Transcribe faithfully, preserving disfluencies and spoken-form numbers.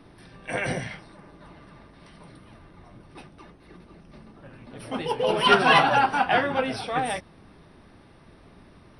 Everybody's trying.